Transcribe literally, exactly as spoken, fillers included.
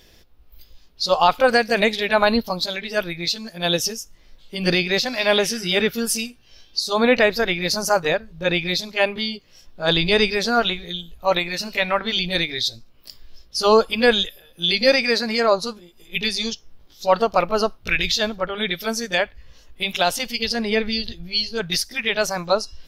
So after that, the next data mining functionalities are regression analysis. In the regression analysis, here if you see, so many types of regressions are there. The regression can be uh, linear regression, or, or regression cannot be linear regression. So in a linear regression, here also it is used for the purpose of prediction, but only difference is that in classification here we use, we use the discrete data samples,